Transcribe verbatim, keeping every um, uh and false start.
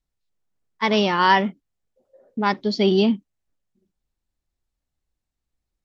अरे यार, बात तो सही है।